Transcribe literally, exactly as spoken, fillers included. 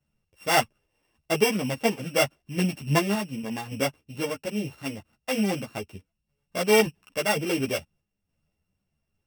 ꯁꯥꯔ, ꯑꯗꯣꯝꯅ ꯃꯐꯝ ꯑꯗꯨꯗ ꯃꯤꯅꯤꯠ ꯃꯉꯥꯒꯤ ꯃꯃꯥꯡꯗ ꯌꯧꯔꯛꯀꯅꯤ ꯍꯥꯏꯅ ꯑꯩꯉꯣꯟꯗ ꯍꯥꯏꯈꯤ꯫ ꯑꯗꯣꯝ ꯀꯗꯥꯏꯗ ꯂꯩꯕꯒꯦ?